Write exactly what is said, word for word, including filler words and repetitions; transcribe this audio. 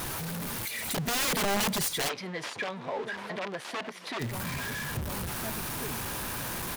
To beard a magistrate in his stronghold, and on the Sabbath too.